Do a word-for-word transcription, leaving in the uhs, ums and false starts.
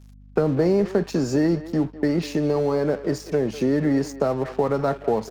Também enfatizei que o peixe não era estrangeiro e estava fora da costa.